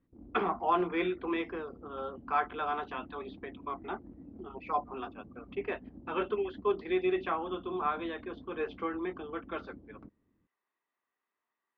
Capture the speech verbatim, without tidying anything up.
On wheel तुम एक cart लगाना चाहते हो जिसपे तुम अपना शॉप खोलना चाहते हो, ठीक है। अगर तुम उसको धीरे धीरे चाहो तो तुम आगे जाके उसको रेस्टोरेंट में कन्वर्ट कर सकते हो।